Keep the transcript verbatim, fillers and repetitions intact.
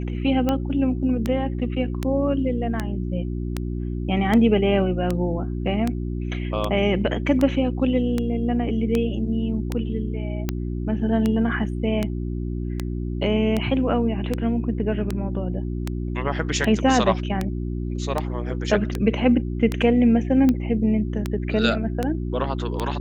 اكتب فيها بقى كل ما اكون متضايقة، اكتب فيها كل اللي انا عايزاه. يعني عندي بلاوي بقى جوه، فاهم؟ اه. آه، بقى كاتبة فيها كل اللي انا اللي ضايقني، وكل اللي مثلا اللي انا حاساه. آه، حلو قوي على فكرة، ممكن تجرب الموضوع ده، ما بحبش اكتب بصراحة. هيساعدك يعني. بصراحة ما بحبش طب بت- اكتب. بتحب تتكلم مثلا؟ بتحب ان انت تتكلم لا، مثلا؟ بروح أت- بروح